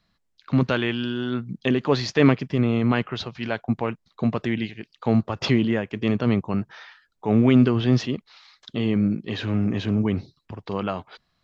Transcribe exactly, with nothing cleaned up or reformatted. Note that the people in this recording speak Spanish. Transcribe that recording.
como tal el, el ecosistema que tiene Microsoft y la compa- compatibilidad, compatibilidad que tiene también con, con Windows en sí, eh, es un, es un win por todo lado.